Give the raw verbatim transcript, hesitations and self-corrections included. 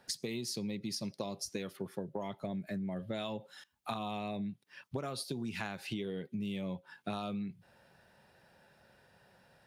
space. So maybe some thoughts there for, for Broadcom and Marvell. Um, what else do we have here, Neo? Um,